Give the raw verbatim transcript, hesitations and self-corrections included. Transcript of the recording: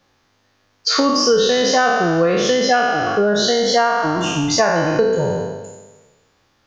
粗刺生虾蛄为生虾蛄科生虾蛄属下的一个种。